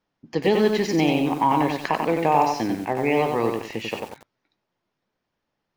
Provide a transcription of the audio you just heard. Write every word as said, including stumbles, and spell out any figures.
The village's name honors Cutler Dawson, a railroad official.